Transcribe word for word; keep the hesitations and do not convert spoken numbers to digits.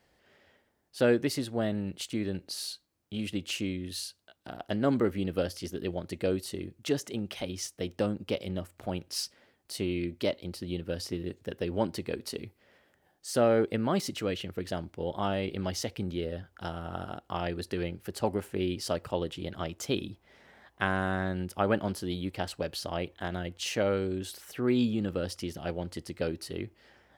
So this is when students usually choose uh, a number of universities that they want to go to, just in case they don't get enough points to get into the university that they want to go to. So in my situation, for example, I in my second year, uh, I was doing photography, psychology, and I T. And I went onto the UCAS website and I chose three universities that I wanted to go to.